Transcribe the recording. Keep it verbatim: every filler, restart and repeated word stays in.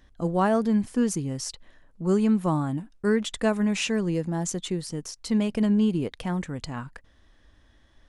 A wild enthusiast, William Vaughan urged Governor Shirley of Massachusetts to make an immediate counterattack.